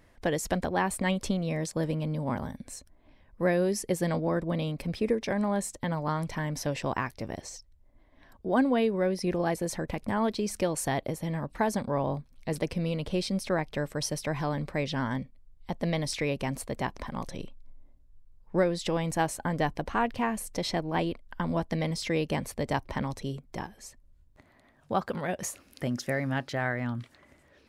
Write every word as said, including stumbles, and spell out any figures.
but has spent the last nineteen years living in New Orleans. Rose is an award-winning computer journalist and a longtime social activist. One way Rose utilizes her technology skill set is in her present role as the communications director for Sister Helen Prejean at the Ministry Against the Death Penalty. Rose joins us on Death the Podcast to shed light on what the Ministry Against the Death Penalty does. Welcome, Rose. Thanks very much, Ariane.